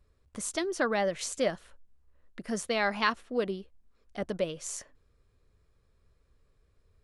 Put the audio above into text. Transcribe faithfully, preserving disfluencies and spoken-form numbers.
The stems are rather stiff because they are half woody at the base.